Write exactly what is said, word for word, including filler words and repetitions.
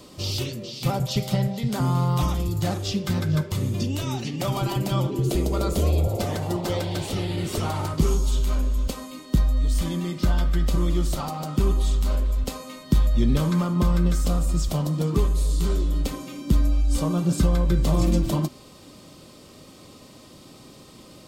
But you can't deny that you got no clue. You know what I know, you see what I see. Everywhere you see me salute. You see me driving through your salute. You know my money source is from the roots. Son of the soul be falling from